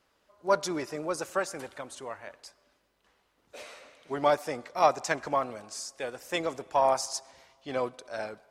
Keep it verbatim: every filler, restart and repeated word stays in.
what do we think? What's the first thing that comes to our head? We might think, ah, oh, the Ten Commandments. They're the thing of the past. You know, uh,